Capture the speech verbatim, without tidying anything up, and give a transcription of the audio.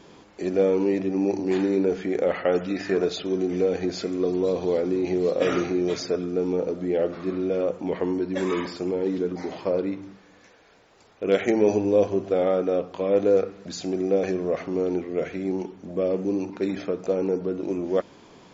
إلى أمير المؤمنين في أحاديث رسول الله صلى الله عليه وآله وسلم أبي عبد الله محمد بن إسماعيل البخاري رحمه الله تعالى قال: بسم الله الرحمن الرحيم. باب كيف كان بدء الوحي.